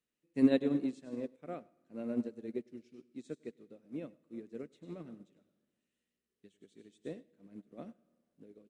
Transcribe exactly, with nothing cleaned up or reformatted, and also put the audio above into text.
데나리온 이상에 팔아 가난한 자들에게 줄 수 있었겠도다 하며 그 여자를 책망하는지라. 예수께서 이르시되 가만히 두라. 너희가